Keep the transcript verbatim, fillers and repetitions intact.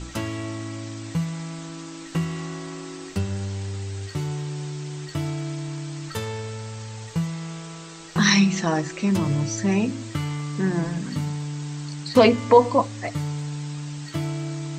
Ay, ¿sabes qué? No, no sé. Mm, soy poco,